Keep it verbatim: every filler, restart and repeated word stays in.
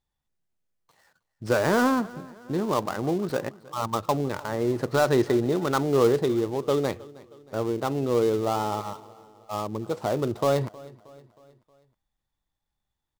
Rẻ á, nếu mà bạn muốn rẻ mà mà không ngại thực ra thì thì nếu mà năm người á thì vô tư này, tại vì năm người là, ờ, mình có thể mình thuê